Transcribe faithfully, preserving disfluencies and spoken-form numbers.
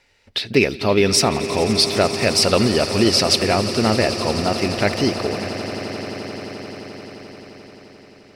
deltar vi i en sammankomst för att hälsa de nya polisaspiranterna välkomna till praktikåret.